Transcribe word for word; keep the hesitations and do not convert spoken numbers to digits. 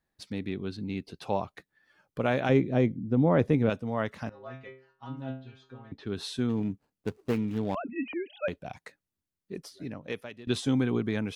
maybe it was a need to talk. But I, I, I the more I think about it, the more I kind of like it. I'm not just going to assume the thing you want right back. It's, you know, if I did assume it, it would be understandable.